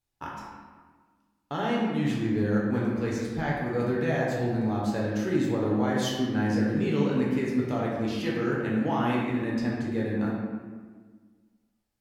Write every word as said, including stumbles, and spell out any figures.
I'm usually there when the place is packed with other dads holding lopsided trees while their wives scrutinize every needle and the kids methodically shiver and whine in an attempt to get in them.